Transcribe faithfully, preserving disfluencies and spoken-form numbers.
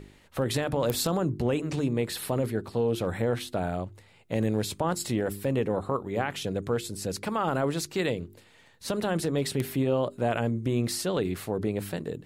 For example, if someone blatantly makes fun of your clothes or hairstyle, and in response to your offended or hurt reaction, the person says, "Come on, I was just kidding," sometimes it makes me feel that I'm being silly for being offended.